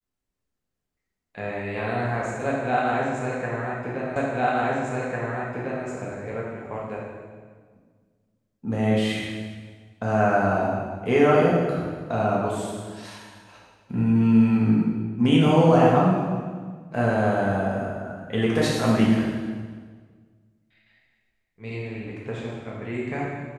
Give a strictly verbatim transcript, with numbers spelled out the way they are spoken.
آه يعني انا هسألك، لا انا عايز اسألك انا عن كده انا لا انا عايز اسألك انا عن كده انا اسأل اجابك في الحوار ده. ماشي. آه ايه رأيك؟ آه بص. مم... مين هو يا عم آه اللي اكتشف امريكا؟ مين اللي اكتشف امريكا؟